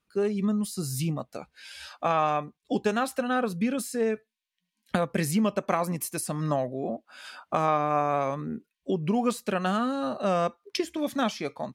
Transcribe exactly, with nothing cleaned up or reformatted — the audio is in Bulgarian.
именно с зимата. А, от една страна, разбира се, през зимата празниците са много. А, от друга страна, а, чисто в нашия контекст,